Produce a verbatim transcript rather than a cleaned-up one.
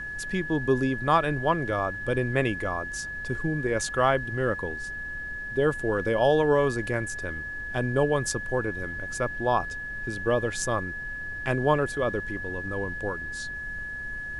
These people believed not in one God, but in many gods, to whom they ascribed miracles. Therefore they all arose against him, and no one supported him except Lot, his brother's son, and one or two other people of no importance.